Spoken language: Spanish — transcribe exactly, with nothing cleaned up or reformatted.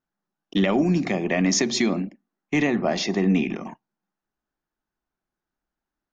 La única gran excepción era el valle del Nilo.